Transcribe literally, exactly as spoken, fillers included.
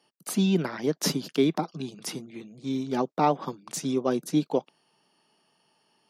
知那一次幾百年前原意有包含智慧之國